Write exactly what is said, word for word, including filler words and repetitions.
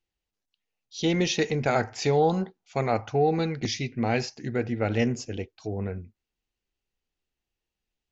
Chemische Interaktion von Atomen geschieht meist über die Valenzelektronen.